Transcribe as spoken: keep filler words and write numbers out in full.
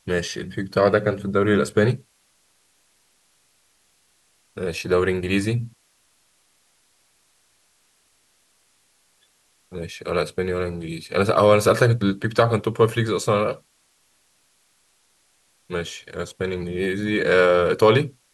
ماشي، البيك بتاعه ده كان في الدوري الاسباني. ماشي، دوري انجليزي. ماشي، ولا اسباني ولا انجليزي. انا س... أو انا سالتك البيك بتاعه كان توب فايف ليجز اصلا ولا لا؟ ماشي، اسباني انجليزي آه... ايطالي.